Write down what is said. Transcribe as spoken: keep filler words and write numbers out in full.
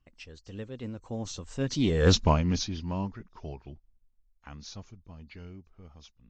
Lectures delivered in the course of thirty years by Missus Margaret Caudle, and suffered by Job, her husband.